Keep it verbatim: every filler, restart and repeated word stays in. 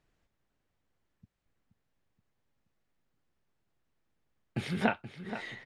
まあ、